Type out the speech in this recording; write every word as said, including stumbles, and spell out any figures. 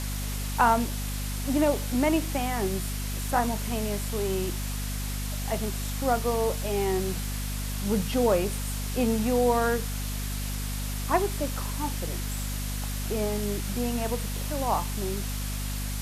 Um, you know, many fans simultaneously, I think, struggle and rejoice in your, I would say, confidence in being able to kill off main